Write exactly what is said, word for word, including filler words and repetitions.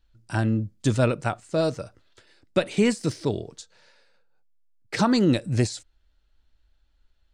and develop that further. But here's the thought. Coming this